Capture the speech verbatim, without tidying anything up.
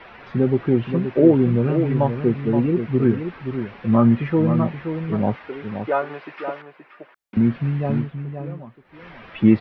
Size bakıyorsun, o oyunların remasterları gelip duruyor. Bunlar müthiş oyunlar. Remaster gelmesi gelmesi çok. Mümkün gelmesi gelmesi ama P S